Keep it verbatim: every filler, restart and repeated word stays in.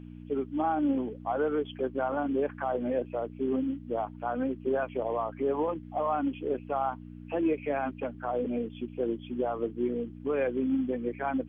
تركمان وعربش كزعلان ليقع ما يساسون يعني سياسي عواقبون أوانش إسا هل كان تنقاين شيء سريع جابزين ويا بين كانت